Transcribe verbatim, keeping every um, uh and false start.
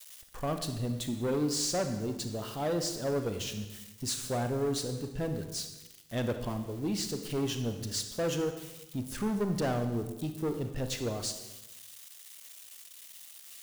prompted him to raise suddenly to the highest elevation his flatterers and dependents, and upon the least occasion of displeasure he threw them down with equal impetuosity.